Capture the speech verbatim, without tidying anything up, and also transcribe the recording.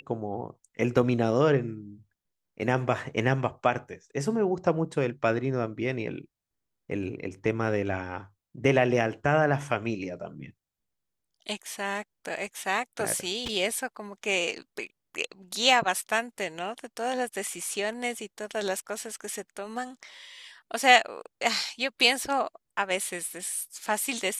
como el dominador en, en ambas, en ambas partes. Eso me gusta mucho del Padrino también y el, el, el tema de la, de la lealtad a la familia también. Exacto, exacto, Claro. sí, y eso como que pe- pe- guía bastante, ¿no? De todas las decisiones y todas las cosas que se toman. O sea, u- ah, yo pienso a veces es fácil